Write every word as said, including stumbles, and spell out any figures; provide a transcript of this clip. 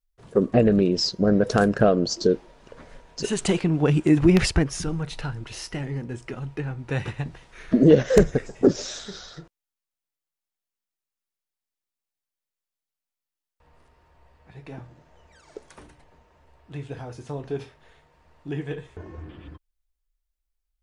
from enemies when the time comes to... to... This has taken way... We have spent so much time just staring at this goddamn bed. Yeah. Where'd it go? Leave the house, it's haunted. Leave it.